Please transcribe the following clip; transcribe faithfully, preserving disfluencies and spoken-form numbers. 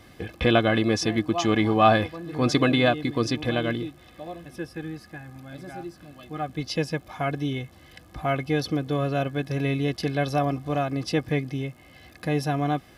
ठेला गाड़ी में से भी कुछ चोरी हुआ है। कौन सी मंडी है आपकी, कौन सी ठेला गाड़ी है? एसेसरीज का है मोबाइल का, पूरा पीछे से फाड़ दिए, फाड़ के उसमें दो हज़ार रुपये थे ले लिए, चिल्लर सामान पूरा नीचे फेंक दिए, कई सामान